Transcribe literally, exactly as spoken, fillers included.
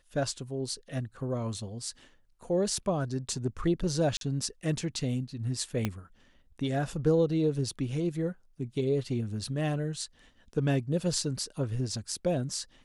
festivals, and carousals corresponded to the prepossessions entertained in his favor. The affability of his behavior, the gaiety of his manners, the magnificence of his expense,